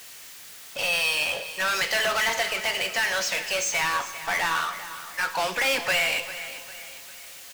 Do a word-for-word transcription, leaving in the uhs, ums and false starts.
Eh, no me meto luego con las tarjetas de crédito a no ser que sea para una compra y después